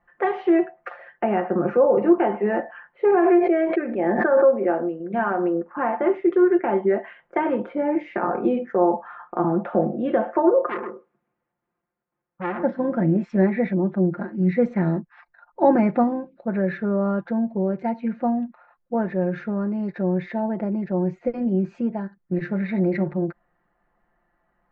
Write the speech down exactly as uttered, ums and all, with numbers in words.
但是，哎呀，怎么说？我就感觉虽然这些就颜色都比较明亮明快，但是就是感觉家里缺少一种嗯统一的风格。的风格，你喜欢是什么风格？你是想欧美风，或者说中国家居风，或者说那种稍微的那种森林系的？你说的是哪种风格？